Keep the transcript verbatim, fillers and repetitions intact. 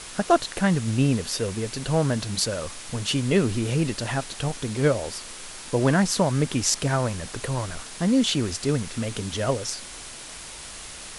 I thought it kind of mean of Sylvia to torment him so, when she knew he hated to have to talk to girls. But when I saw Mickey scowling at the corner, I knew she was doing it to make him jealous.